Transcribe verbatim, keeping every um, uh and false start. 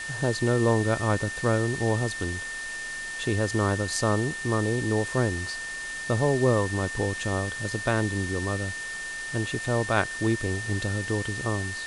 has no longer either throne or husband. She has neither son, money, nor friends. The whole world, my poor child, has abandoned your mother." And she fell back weeping into her daughter's arms.